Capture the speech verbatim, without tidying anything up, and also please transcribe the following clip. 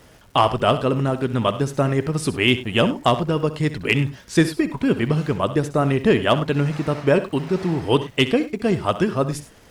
ආපදා කළමනාකරන මධ්‍යස්ථානයේ පැවසුවේ යම් ආපදාවක් හේතුවෙන් සිසුවෙකුට විභාග මධ්‍යස්ථානයට යාමට නොහැකි තත්ත්වයක් උද්ගත වූ හොත් එකයි එකයි හත හදිසි